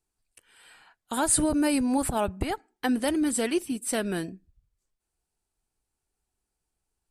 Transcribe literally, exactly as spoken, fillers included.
Ɣas wamma yemmut Rebbi, amdan mazal-it yettamen.